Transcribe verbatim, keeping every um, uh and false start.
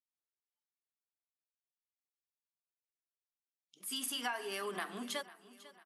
Sí, sí, Gaby, de una. Muchas